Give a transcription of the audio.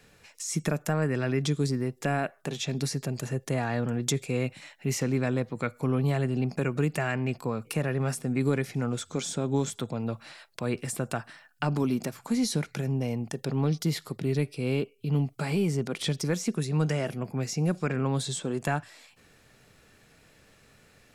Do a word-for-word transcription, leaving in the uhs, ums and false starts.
Si trattava della legge cosiddetta trecentosettantasette A, una legge che risaliva all'epoca coloniale dell'impero britannico, che era rimasta in vigore fino allo scorso agosto, quando poi è stata abolita. Fu quasi sorprendente per molti scoprire che in un paese per certi versi così moderno come Singapore l'omosessualità